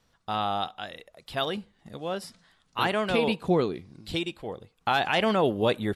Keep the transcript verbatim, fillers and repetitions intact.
Uh, I, Kelly, it was? I don't know. Katie Corley. Katie Corley. I, I don't know what your